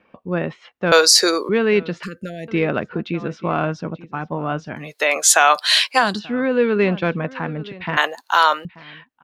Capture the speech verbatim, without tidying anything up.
with those who really just had no idea like who Jesus was or what the Bible was or anything. So yeah, I just really, really enjoyed my time in Japan. Um,